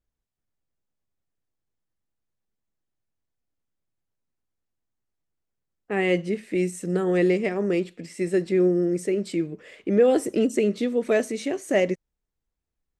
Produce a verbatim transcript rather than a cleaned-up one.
Ah, é difícil. Não, ele realmente precisa de um incentivo. E meu ass- incentivo foi assistir a série.